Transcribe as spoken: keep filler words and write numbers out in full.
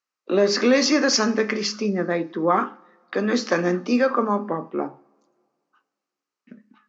L'església de Santa Cristina d'Aituà, que no és tan antiga com el poble.